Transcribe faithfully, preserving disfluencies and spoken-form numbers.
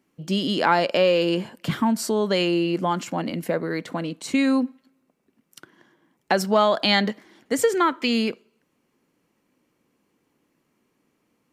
D E I A Council. They launched one in February twenty-two as well. And this is not the